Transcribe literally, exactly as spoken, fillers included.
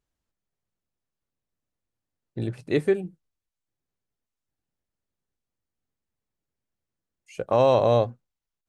اللي بتتقفل. ش... اه اه